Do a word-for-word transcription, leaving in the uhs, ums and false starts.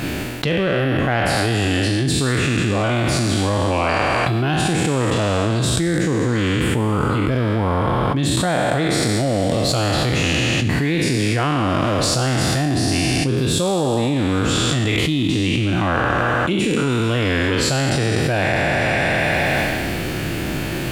Deborah M. Pratt's vision is an inspiration to audiences worldwide. A master storyteller with a spiritual greed for a better world, Miz Pratt breaks the mold of science fiction and creates a genre of science fantasy with the soul of the universe and a key to the human heart, intricately layered with scientific fact.